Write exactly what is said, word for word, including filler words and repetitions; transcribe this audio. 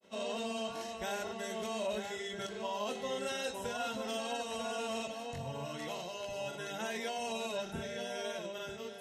کرنگاهی به مادر زهرا پایان حیات